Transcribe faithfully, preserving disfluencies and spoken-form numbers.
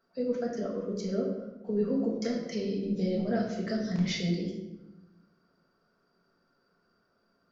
twe gufatira urugero ku bihugu byateye imbere muri Afurika nka Nigeria